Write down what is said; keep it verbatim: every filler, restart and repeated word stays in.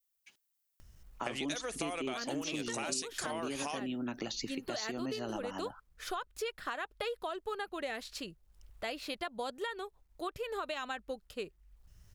Have you ever thought about owning a classic car? কিন্তু এতদিন ধরে তো সবচেয়ে খারাপটাই কল্পনা করে আসছি, তাই সেটা বদলানো কঠিন হবে আমার পক্ষে।